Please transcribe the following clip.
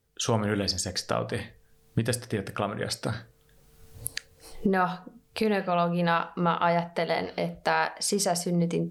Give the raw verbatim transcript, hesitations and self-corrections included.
Suomen yleisin seksitauti. Mitä te tiedätte klamydiasta? No, gynekologina mä ajattelen, että sisäsynnytin